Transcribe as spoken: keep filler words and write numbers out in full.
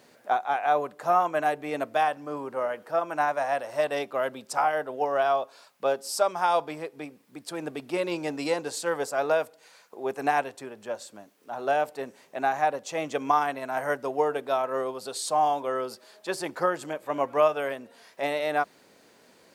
I, I would come and I'd be in a bad mood, or I'd come and I've had a headache, or I'd be tired or wore out. But somehow be, be, between the beginning and the end of service, I left with an attitude adjustment. I left and, and I had a change of mind, and I heard the word of God, or it was a song, or it was just encouragement from a brother. And, and, and I,